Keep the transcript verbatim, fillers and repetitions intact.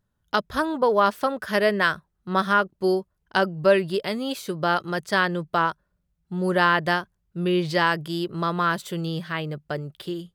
ꯑꯐꯪꯕ ꯋꯥꯐꯝ ꯈꯔꯅ ꯃꯍꯥꯛꯄꯨ ꯑꯛꯕꯔꯒꯤ ꯑꯅꯤꯁꯨꯕ ꯃꯆꯥꯅꯨꯄꯥ ꯃꯨꯔꯥꯗ ꯃꯤꯔꯖꯥꯒꯤ ꯃꯃꯥꯁꯨꯅꯤ ꯍꯥꯏꯅ ꯄꯟꯈꯤ꯫